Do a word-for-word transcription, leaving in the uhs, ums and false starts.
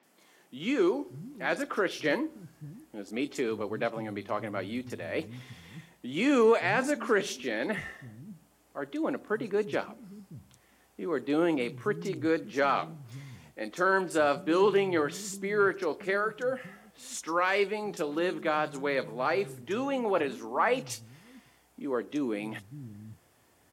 You, as a Christian, it's me too, but we're definitely going to be talking about you today. You, as a Christian, are doing a pretty good job. You are doing a pretty good job in terms of building your spiritual character, striving to live God's way of life, doing what is right. You are doing